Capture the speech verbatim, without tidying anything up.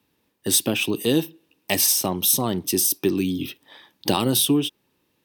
especially if, as some scientists believe, dinosaurs